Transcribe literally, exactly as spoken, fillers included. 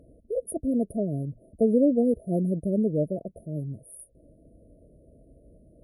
Once upon a time, the little white hen had done the river a kindness.